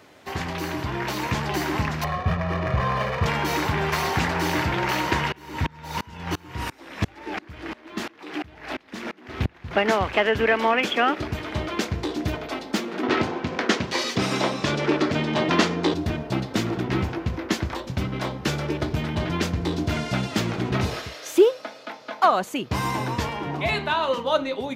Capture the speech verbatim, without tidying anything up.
Bueno, que ha de durar molt, això? Sí o sí? Què tal? Bon dia... Ui,